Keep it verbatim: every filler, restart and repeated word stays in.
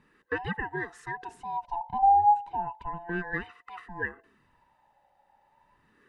I never was so deceived in anyone's character in my life before.